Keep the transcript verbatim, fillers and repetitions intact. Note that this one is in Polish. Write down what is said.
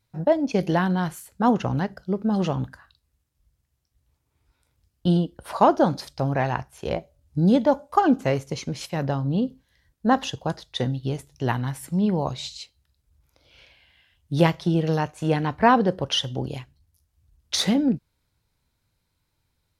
będzie dla nas małżonek lub małżonka. I wchodząc w tą relację, nie do końca jesteśmy świadomi, na przykład czym jest dla nas miłość. Jakiej relacji ja naprawdę potrzebuję? Czym